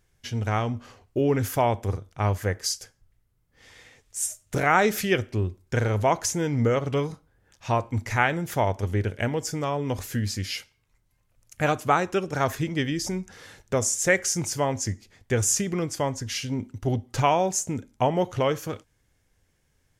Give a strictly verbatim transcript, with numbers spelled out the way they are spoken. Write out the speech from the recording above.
Raum ohne Vater aufwächst. Drei Viertel der erwachsenen Mörder hatten keinen Vater, weder emotional noch physisch. Er hat weiter darauf hingewiesen, dass sechsundzwanzig der siebenundzwanzig brutalsten Amokläufer